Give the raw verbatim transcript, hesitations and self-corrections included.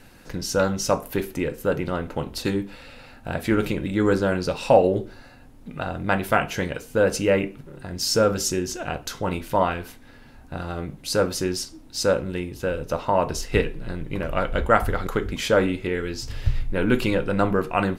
concern, sub fifty at thirty-nine point two. Uh, if you're looking at the Eurozone as a whole, uh, manufacturing at thirty-eight and services at twenty-five. Um, services certainly the, the hardest hit, and you know a, a graphic I can quickly show you here is you know looking at the number of unemployed